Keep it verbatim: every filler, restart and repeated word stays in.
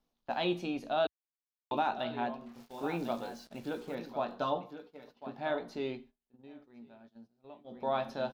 The eighties, early before that, they had Green Brothers. And if you look here, it's quite dull. Compare it to the new Green versions. It's a lot more brighter,